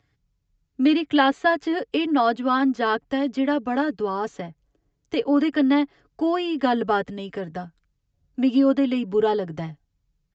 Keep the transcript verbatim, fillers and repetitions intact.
मेरी क्लासा च एह् नौजोआन जागत ऐ जेह्ड़ा बड़ा दुआस ऐ ते ओह्दे कन्नै कोई गल्ल बात नेईं करदा। मिगी ओह्दे लेई बुरा लगदा ऐ।